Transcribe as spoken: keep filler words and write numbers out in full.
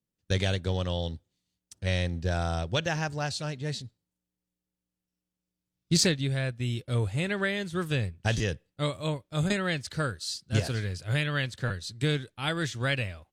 They got it going on. And uh, what did I have last night, Jason? You said you had the O'Hanrahan's Revenge. I did. Oh, oh O'Hanrahan's Curse. That's yes. what it is. O'Hanrahan's Curse. Good Irish red ale.